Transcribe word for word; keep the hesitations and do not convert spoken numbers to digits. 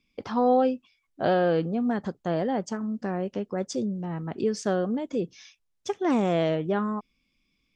thôi. Ờ, nhưng mà thực tế là trong cái cái quá trình mà mà yêu sớm đấy thì chắc là do